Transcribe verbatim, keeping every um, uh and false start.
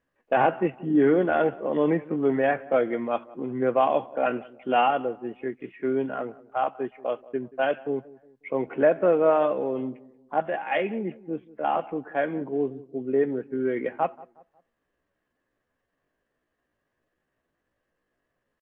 Da hat sich die Höhenangst auch noch nicht so bemerkbar gemacht und mir war auch gar nicht klar, dass ich wirklich Höhenangst habe. Ich war zu dem Zeitpunkt schon Kletterer und hatte eigentlich bis dato kein großes Problem mit Höhe gehabt.